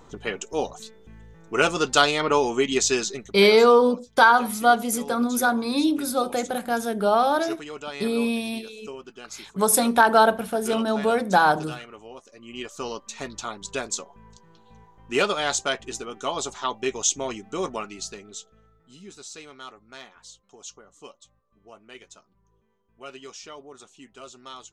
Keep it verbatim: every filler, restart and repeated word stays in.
compared to Earth. Whatever the diameter or radius is in comparison. Eu tava visitando uns amigos, voltei para casa agora e vou sentar agora para fazer o meu bordado. And you need to fill it ten times denser. The other aspect is that regardless of how big or small you build one of these things, you use the same amount of mass per square foot, one megaton. Whether your shell water is a few dozen miles